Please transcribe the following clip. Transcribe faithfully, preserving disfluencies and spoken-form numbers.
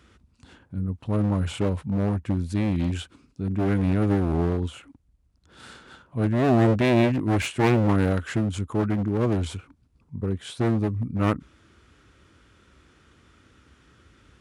and apply myself more to these than to any other rules. I do indeed restrain my actions according to others, but extend them not